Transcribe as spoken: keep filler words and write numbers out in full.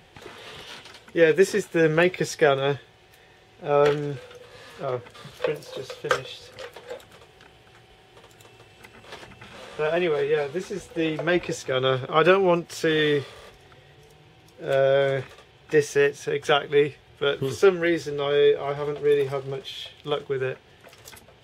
Yeah, this is the Maker scanner. Um, oh, print's just finished. But anyway, yeah, this is the Maker scanner. I don't want to uh, diss it exactly, but for some reason I, I haven't really had much luck with it.